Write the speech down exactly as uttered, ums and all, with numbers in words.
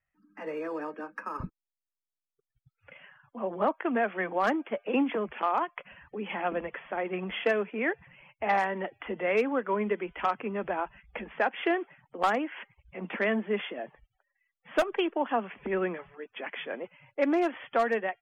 at A O L dot com. Well, welcome everyone to Angel Talk. We have an exciting show here, and today we're going to be talking about conception, life, and transition. Some people have a feeling of rejection. It may have started at